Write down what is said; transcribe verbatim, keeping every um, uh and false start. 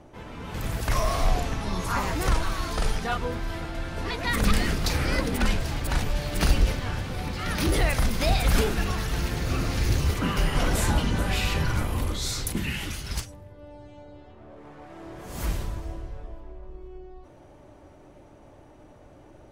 Double. Nerf this. From the shadows.